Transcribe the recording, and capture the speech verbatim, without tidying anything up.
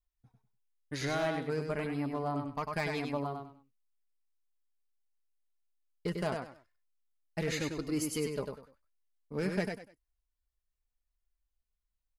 Жаль, выбора не было, пока не было. Итак, решил подвести итог. Вы хотите...